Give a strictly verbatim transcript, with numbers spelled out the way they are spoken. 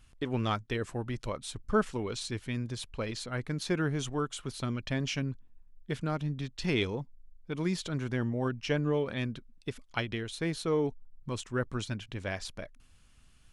It will not therefore be thought superfluous if in this place I consider his works with some attention, if not in detail, at least under their more general and, if I dare say so, most representative aspect.